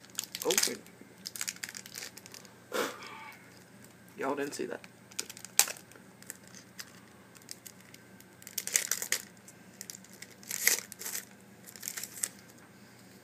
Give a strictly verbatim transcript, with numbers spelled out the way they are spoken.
Open. Y'all didn't see that.